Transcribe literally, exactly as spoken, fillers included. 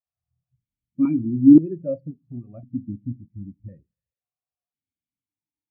Finally, we made adjustments to elected district attorney pay.